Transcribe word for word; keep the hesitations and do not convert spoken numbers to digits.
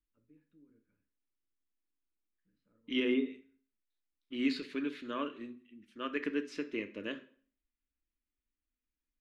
Abertura, cara. Começaram E aí, e isso foi no final, no final da década de setenta, né?